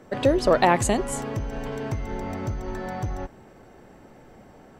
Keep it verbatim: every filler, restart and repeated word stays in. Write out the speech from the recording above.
Characters or accents.